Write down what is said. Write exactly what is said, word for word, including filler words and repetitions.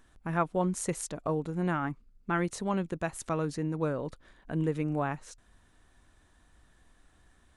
I have one sister older than I, married to one of the best fellows in the world and living west.